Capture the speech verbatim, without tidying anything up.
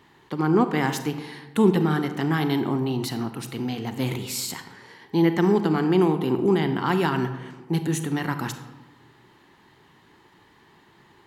nopeasti tuntemaan, että nainen on niin sanotusti meillä verissä, niin että muutaman minuutin unen ajan me pystymme rakastamaan